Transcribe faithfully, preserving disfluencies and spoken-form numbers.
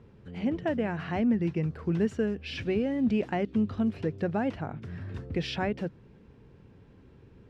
Hinter der heimeligen Kulisse schwelen die alten Konflikte weiter. Gescheiterte